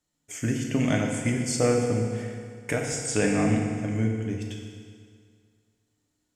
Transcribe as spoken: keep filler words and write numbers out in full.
Verpflichtung einer Vielzahl von Gastsängern ermöglicht.